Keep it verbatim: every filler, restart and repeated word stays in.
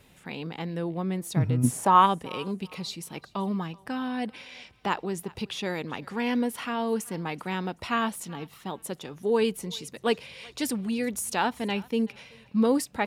frame, and the woman started Mhm. sobbing because she's like, "Oh my God, that was the picture in my grandma's house, and my grandma passed, and I felt such a void." And she's been like, just weird stuff. And I think most